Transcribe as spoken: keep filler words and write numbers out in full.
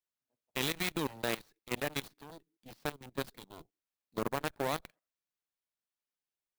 Elebidun nahiz eleaniztun izan gintezkegu, norbanakoak?